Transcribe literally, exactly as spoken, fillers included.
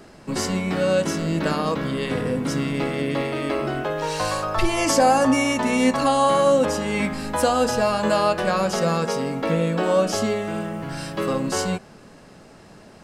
星儿直到边境，披上你的头巾，走向那条小径，给我写封信。